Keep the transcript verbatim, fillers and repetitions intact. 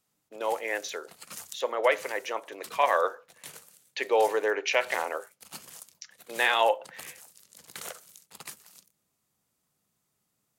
No answer. So my wife and I jumped in the car to go over there to check on her. Now,